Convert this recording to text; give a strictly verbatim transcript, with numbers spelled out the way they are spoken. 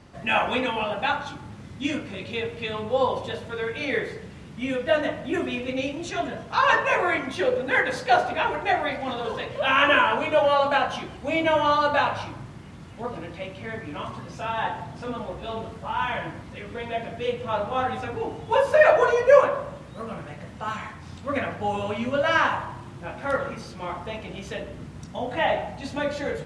No, we know all about you. You could have killed wolves just for their ears. You have done that. You've even eaten children. I've never eaten children. They're disgusting. I would never eat one of those things. Ah, no, we know all about you. We know all about you. We're going to take care of you. And off to the side, some of them were building a fire, and they would bring back a big pot of water. And he's like, well, what's that? What are you doing? We're going to make a fire. We're going to boil you alive. Now, Turtle, he's smart thinking. He said, okay, just make sure it's